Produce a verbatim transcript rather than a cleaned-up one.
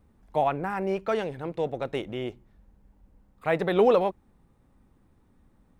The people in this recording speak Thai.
ก่อนหน้านี้ก็ยังเห็นทำตัวปกติดีใครจะไปรู้หรอว่า